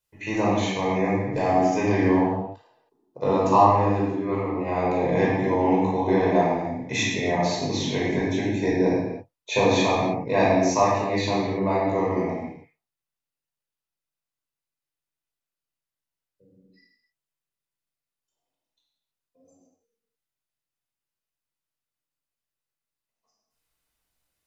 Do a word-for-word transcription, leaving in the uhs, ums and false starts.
P danışmanıyım. Yani bizde de yoğun. Ee, tahmin edebiliyorum yani hep yoğunluk oluyor yani iş dünyasında sürekli Türkiye'de çalışan yani sakin geçen birini ben görmedim.